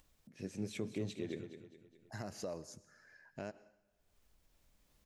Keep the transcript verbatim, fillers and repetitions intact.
Sesiniz çok genç geliyor. Ha, sağ olasın. Ha,